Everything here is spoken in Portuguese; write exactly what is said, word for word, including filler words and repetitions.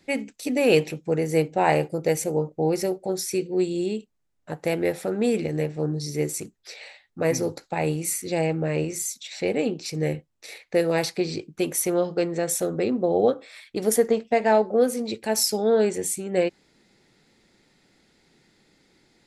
aqui dentro, por exemplo, ah, acontece alguma coisa, eu consigo ir até a minha família, né? Vamos dizer assim. Mas Sim. outro país já é mais diferente, né? Então, eu acho que a gen- tem que ser uma organização bem boa e você tem que pegar algumas indicações, assim, né?